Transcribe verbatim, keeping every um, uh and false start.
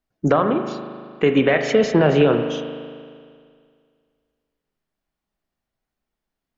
D'homes, de diverses nacions.